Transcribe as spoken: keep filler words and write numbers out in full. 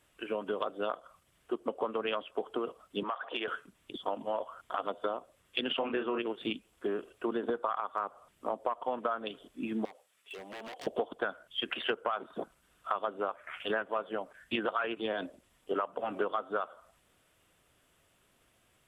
gens de Gaza. Toutes nos condoléances pour tous les martyrs qui sont morts à Gaza. Et nous sommes désolés aussi que tous les États arabes n'ont pas condamné au moment opportun ce qui se passe à Gaza et l'invasion israélienne de la bande de Gaza.